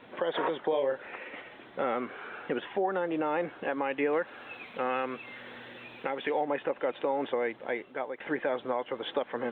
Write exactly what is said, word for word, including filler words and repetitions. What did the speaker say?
press with this blower. Um, it was four ninety-nine at my dealer. Um, obviously all my stuff got stolen, so I, I got like three thousand dollars worth of stuff from him.